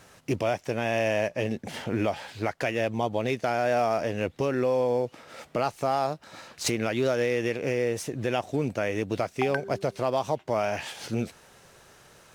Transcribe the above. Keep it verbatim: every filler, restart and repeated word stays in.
y puedas tener en las, las calles más bonitas en el pueblo, plazas. Sin la ayuda de, de, de la Junta y Diputación, estos trabajos pues